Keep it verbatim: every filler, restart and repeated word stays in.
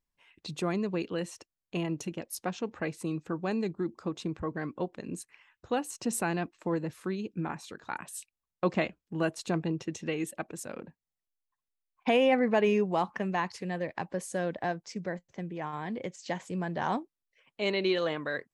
To join the waitlist and to get special pricing for when the group coaching program opens, plus to sign up for the free masterclass. Okay, let's jump into today's episode. Hey, everybody. Welcome back to another episode of To Birth and Beyond. It's Jessie Mundell. And Anita Lambert.